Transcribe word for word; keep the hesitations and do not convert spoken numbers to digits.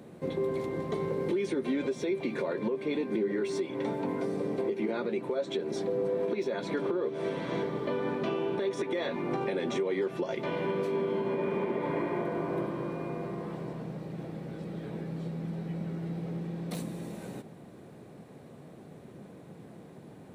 Please review the safety card located near your seat. If you have any questions, please ask your crew. Thanks again, and enjoy your flight.